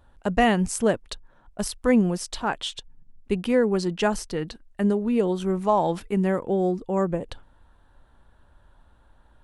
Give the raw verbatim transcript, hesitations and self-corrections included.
A band slipped, a spring was touched, the gear was adjusted, and the wheels revolve in their old orbit.